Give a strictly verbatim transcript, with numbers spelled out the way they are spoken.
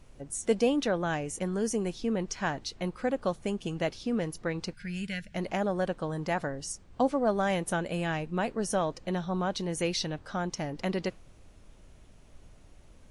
The danger lies in losing the human touch and critical thinking that humans bring to creative and analytical endeavors. Over-reliance on A I might result in a homogenization of content and a